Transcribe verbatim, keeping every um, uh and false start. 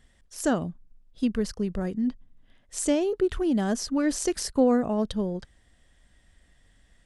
So, he briskly brightened, say between us we're six score all told.